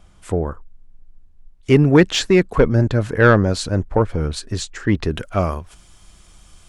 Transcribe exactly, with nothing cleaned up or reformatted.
four. In which the equipment of Aramis and Porthos is treated of.